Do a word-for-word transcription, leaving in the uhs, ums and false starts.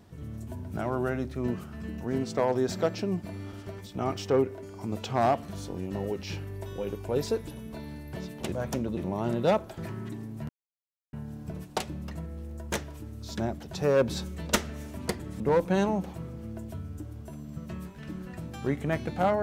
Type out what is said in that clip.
Now we're ready to reinstall the escutcheon. It's notched out on the top, so you know which way to place it. Simply back into the, line it up. Snap the tabs, door panel. Reconnect the power.